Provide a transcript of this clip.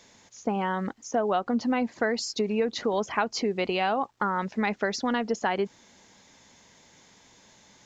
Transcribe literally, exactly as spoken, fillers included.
Sam. So welcome to my first Studio Tools how-to video. Um, for my first one, I've decided